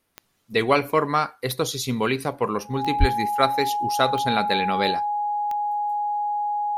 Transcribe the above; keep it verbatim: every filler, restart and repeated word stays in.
De igual forma, esto se simboliza por los múltiples disfraces usados en la telenovela.